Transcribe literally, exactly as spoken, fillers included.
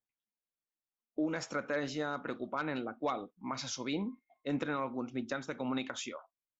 Una estratègia preocupant en la qual, massa sovint, entren alguns mitjans de comunicació.